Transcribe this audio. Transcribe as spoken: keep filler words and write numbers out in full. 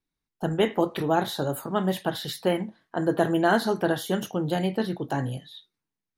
També pot trobar-se de forma més persistent en determinades alteracions congènites i cutànies.